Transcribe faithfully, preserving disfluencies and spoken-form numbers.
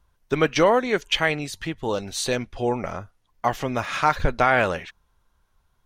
The majority of Chinese people in Semporna are from the Hakka dialect.